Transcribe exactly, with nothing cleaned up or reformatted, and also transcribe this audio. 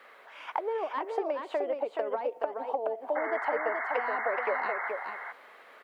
And then we'll actually make sure to pick the right buttonhole for the type of fabric you're after.